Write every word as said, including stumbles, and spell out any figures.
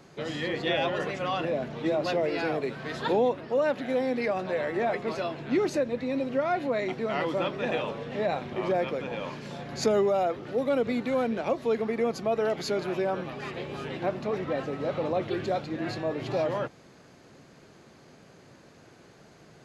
There he is. Yeah, I wasn't even on it. Yeah, yeah sorry, it's Andy. We'll, we'll have to get Andy on there. Yeah, because you were sitting at the end of the driveway doing I the was fun. up the yeah. hill. Yeah, exactly. So uh, we're going to be doing, hopefully going to be doing some other episodes with him. I haven't told you guys that yet, but I'd like to reach out to you and do some other stuff. Sure.